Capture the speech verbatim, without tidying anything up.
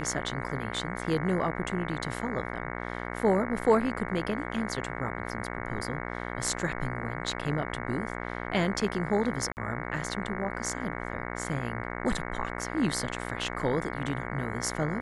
such inclinations, he had no opportunity to follow them, for before he could make any answer to Robinson's proposal, a strapping wench came up to Booth, and, taking hold of his arm, asked him to walk aside with her, saying, "What a pox, are you such a fresh coal that you do not know this fellow?